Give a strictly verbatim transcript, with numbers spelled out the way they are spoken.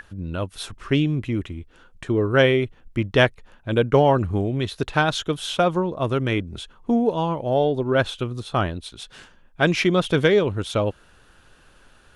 of supreme beauty, to array, bedeck, and adorn whom is the task of several other maidens, who are all the rest of the sciences, and she must avail herself